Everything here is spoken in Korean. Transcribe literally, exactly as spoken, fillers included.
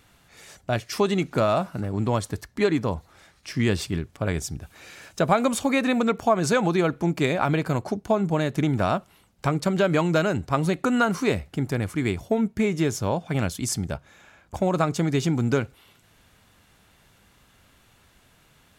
날씨 추워지니까 네, 운동하실 때 특별히 더 주의하시길 바라겠습니다. 자, 방금 소개해드린 분들 포함해서요. 모두 열 분께 아메리카노 쿠폰 보내드립니다. 당첨자 명단은 방송이 끝난 후에 김태현의 프리웨이 홈페이지에서 확인할 수 있습니다. 콩으로 당첨이 되신 분들